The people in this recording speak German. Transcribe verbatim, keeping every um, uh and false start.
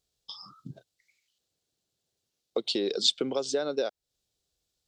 Okay, also ich bin Brasilianer, der